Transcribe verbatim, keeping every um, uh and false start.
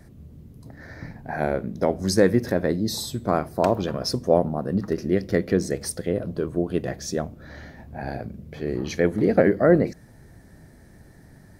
Euh, donc, vous avez travaillé super fort. J'aimerais ça pouvoir, à un moment donné, peut-être lire quelques extraits de vos rédactions. Euh, puis je vais vous lire un, un extrait.